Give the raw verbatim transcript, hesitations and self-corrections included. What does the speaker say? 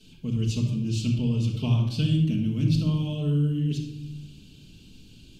Whether it's something as simple as a clock sync, a new install, or you're